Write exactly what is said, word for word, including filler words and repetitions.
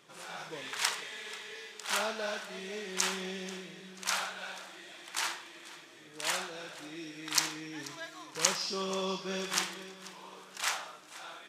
ولدي ولدي وشوب